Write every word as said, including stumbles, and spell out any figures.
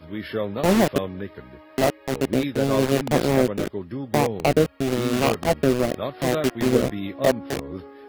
we shall not be found naked. But we that are in this tabernacle do groan, we burden, not for that we will be unclothed,